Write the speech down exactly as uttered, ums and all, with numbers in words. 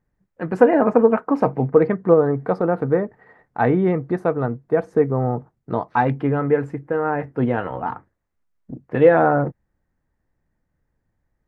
empezarían a pasar otras cosas. Pues, por ejemplo, en el caso de la A F P, ahí empieza a plantearse como, no, hay que cambiar el sistema, esto ya no da. Sería,